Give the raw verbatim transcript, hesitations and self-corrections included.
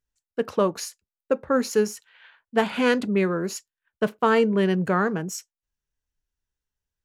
the cloaks, the purses, the hand mirrors, the fine linen garments.